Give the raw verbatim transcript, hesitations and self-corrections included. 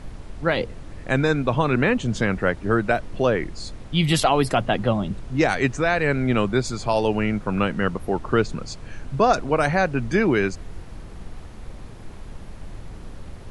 Right. And then the Haunted Mansion soundtrack, you heard, that plays. You've just always got that going. Yeah, it's that and, you know, This Is Halloween from Nightmare Before Christmas. But what I had to do is